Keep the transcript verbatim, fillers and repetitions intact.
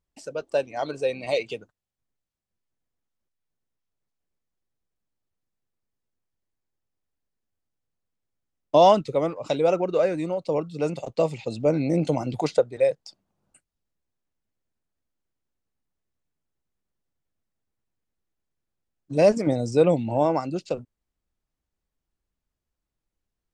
حسابات تانية، عامل زي النهائي كده. اه انتوا كمان خلي بالك برضو، ايوه دي نقطة برضو لازم تحطها في الحسبان، ان انتوا ما عندكوش تبديلات. لازم ينزلهم، ما هو ما عندوش تبديلات.